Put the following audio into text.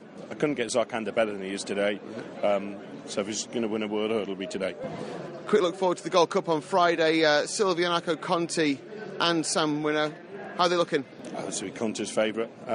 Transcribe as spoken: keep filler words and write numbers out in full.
I couldn't get Zarkandar better than he is today. Um, so if he's going to win a world hurdle, it'll be today. Quick look forward to the Gold Cup on Friday. Uh, Silvio Conti and Sam Winner. How are they looking? Uh, this will be Conti's favourite.